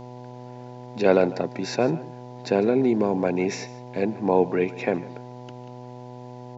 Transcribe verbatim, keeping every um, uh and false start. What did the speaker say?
Jalan Tapisan, Jalan Limau Manis and Mowbray Camp.